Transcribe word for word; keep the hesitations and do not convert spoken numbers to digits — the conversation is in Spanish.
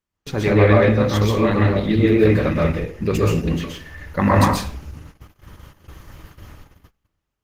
salió a la venta tan solo un año y el del cantante, dos dos puntos, Camacho.